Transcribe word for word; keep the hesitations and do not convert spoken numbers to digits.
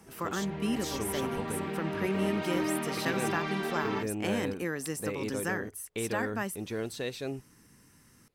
For unbeatable savings, from premium gifts to show-stopping flowers and irresistible desserts, start by endurance session.